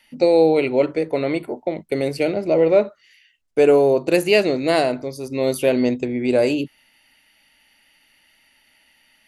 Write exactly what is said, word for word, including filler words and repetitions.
todo el golpe económico como que mencionas, la verdad, pero tres días no es nada, entonces no es realmente vivir ahí.